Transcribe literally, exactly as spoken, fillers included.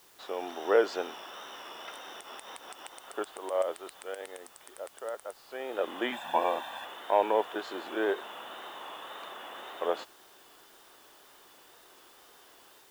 some resin, crystallize this thing, and I tried, I seen a leaf bug. I don't know if this is it, but I